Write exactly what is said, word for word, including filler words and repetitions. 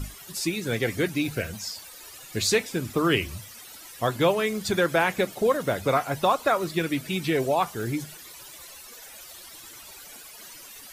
season. They got a good defense. They're six and three. Are going to their backup quarterback. But I, I thought that was going to be P J Walker. He's